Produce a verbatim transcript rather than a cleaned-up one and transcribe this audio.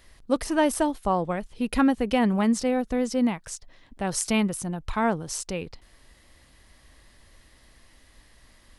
Look to thyself, Falworth, he cometh again Wednesday or Thursday next. Thou standest in a parlous state.